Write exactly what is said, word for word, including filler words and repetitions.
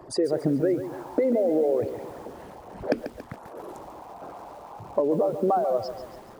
See if I can be, be more Rory. Oh, we're both male.